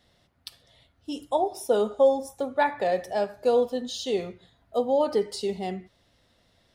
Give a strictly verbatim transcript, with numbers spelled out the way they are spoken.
He also holds the record of Golden Shoe awarded to him.